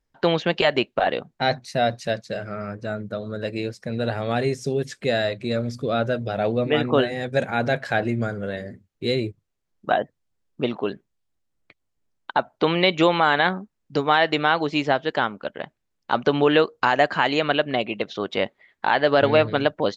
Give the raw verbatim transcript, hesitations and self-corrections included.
तुम उसमें क्या देख पा रहे हो? अच्छा अच्छा अच्छा, हाँ जानता हूँ। मतलब कि उसके अंदर हमारी सोच क्या है कि हम उसको आधा भरा हुआ मान बिल्कुल। रहे हैं फिर आधा खाली मान रहे हैं, यही। बस। बिल्कुल। अब तुमने जो माना, तुम्हारा दिमाग उसी हिसाब से काम कर रहा है। अब तुम बोलो आधा खाली है मतलब नेगेटिव सोच है, आधा भरा हुआ है हम्म हम्म। मतलब